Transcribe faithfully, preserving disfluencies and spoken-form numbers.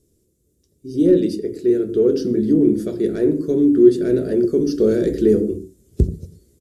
Jährlich erklären Deutsche millionenfach ihr Einkommen durch eine Einkommensteuererklärung.